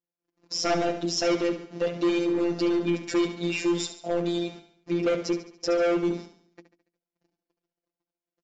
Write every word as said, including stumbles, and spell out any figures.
Simon decided that they will deal with trade issues only bilaterally.